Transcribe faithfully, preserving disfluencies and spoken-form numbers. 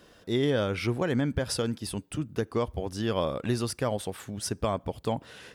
Et euh, je vois les mêmes personnes qui sont toutes d'accord pour dire euh, les Oscars on s'en fout, c'est pas important.